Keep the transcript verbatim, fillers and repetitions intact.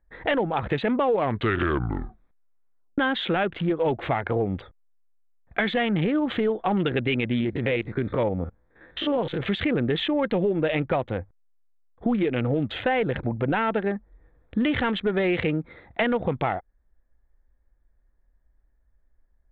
en om achter zijn bal aan te remmen. Na sluipt hier ook vaak rond. Er zijn heel veel andere dingen die je te weten kunt komen, zoals de verschillende soorten honden en katten, hoe je een hond veilig moet benaderen, lichaamsbeweging en nog een paar